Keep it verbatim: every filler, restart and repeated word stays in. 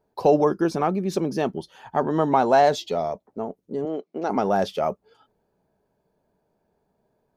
co-workers, and I'll give you some examples. I remember my last job. No, not my last job.